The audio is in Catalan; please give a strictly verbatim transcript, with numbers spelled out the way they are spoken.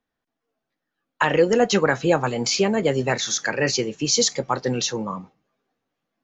Arreu de la geografia valenciana hi ha diversos carrers i edificis que porten el seu nom.